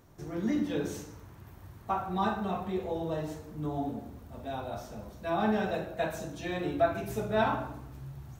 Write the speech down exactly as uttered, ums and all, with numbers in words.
religious, but might not be always normal about ourselves. Now I know that that's a journey, but it's about